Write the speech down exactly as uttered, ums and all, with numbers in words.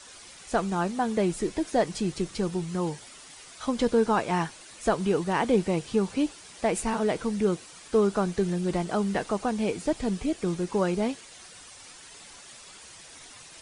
Giọng nói mang đầy sự tức giận chỉ trực chờ bùng nổ. Không cho tôi gọi à? Giọng điệu gã đầy vẻ khiêu khích. Tại sao lại không được? Tôi còn từng là người đàn ông đã có quan hệ rất thân thiết đối với cô ấy đấy.